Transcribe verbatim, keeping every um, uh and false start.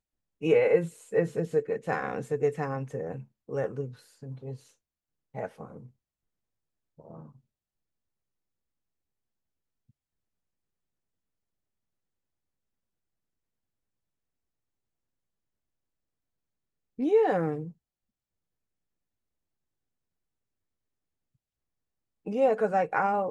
Yeah, it's it's it's a good time. It's a good time to let loose and just have fun. Wow. Yeah. Yeah, because like I'll